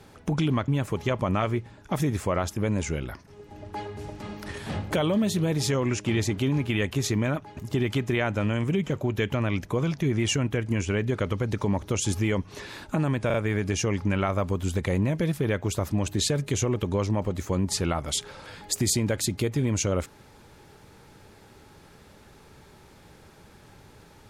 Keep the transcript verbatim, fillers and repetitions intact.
που κλιμακ μια φωτιά που ανάβει αυτή τη φορά στη Βενεζουέλα. Καλό μεσημέρι σε όλους, κυρίες και κύριοι. Είναι Κυριακή σήμερα, Κυριακή τριάντα Νοεμβρίου, και ακούτε το αναλυτικό δελτίο ειδήσεων Τέρ News Radio εκατόν πέντε κόμμα οκτώ στις δύο. Αναμεταδίδεται σε όλη την Ελλάδα από τους δεκαεννέα περιφερειακούς σταθμούς της ΕΡΤ και σε όλο τον κόσμο από τη Φωνή της Ελλάδας. Στη σύνταξη και τη δημοσιογραφία